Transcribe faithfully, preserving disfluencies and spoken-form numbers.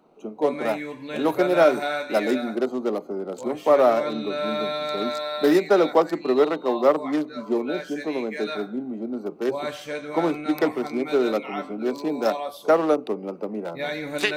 En contra. En lo general, la Ley de Ingresos de la Federación para el dos mil veintiséis, mediante la cual se prevé recaudar diez billones ciento noventa y tres mil millones de pesos, como explica el presidente de la Comisión de Hacienda, Carlos Antonio Altamirano. Sí,